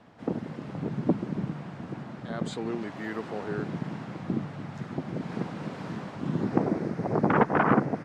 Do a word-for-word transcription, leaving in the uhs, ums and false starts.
Absolutely beautiful here.